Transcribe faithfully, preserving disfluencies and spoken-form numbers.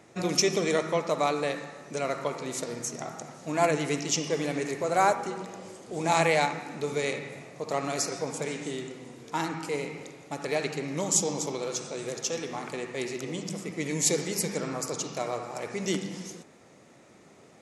un centro di raccolta a valle della raccolta differenziata, un'area di venticinquemila metri quadrati, un'area dove potranno essere conferiti anche materiali che non sono solo della città di Vercelli ma anche dei paesi limitrofi, quindi un servizio che la nostra città va a dare. Quindi